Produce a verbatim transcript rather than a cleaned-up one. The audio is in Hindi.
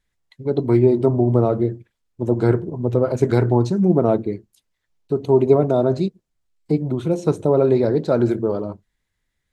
मैं तो भैया एकदम मुंह बना के, मतलब घर, मतलब ऐसे घर पहुंचे मुंह बना के। तो थोड़ी देर बाद नाना जी एक दूसरा सस्ता वाला लेके आ गए, चालीस रुपए वाला।